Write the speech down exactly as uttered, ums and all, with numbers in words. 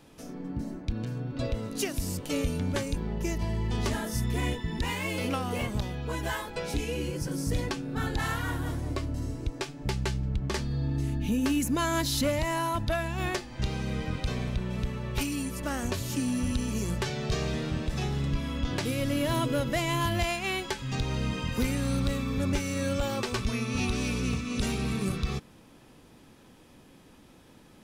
Just can't make it. Just can't make no. it without Jesus in my life. He's my shepherd. He's my shield. Lily of the valley, wheel in the middle of a wheel.